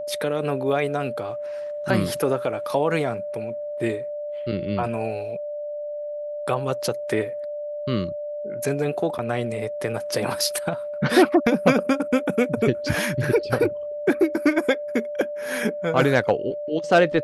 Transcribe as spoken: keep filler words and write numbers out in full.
力の具合なんか、対うん。人だから変わるやんと思って、うんうあん。の、頑張っちゃって、うん。全然効果ないねってなっちゃいました。めっちゃ、めっちゃ。あれなんか、お押されて